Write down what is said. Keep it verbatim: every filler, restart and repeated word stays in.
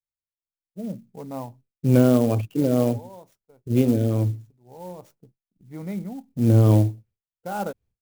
Um ou não? Não, acho que não. Oscar, Vi não. do Oscar. Viu nenhum? Não. Cara,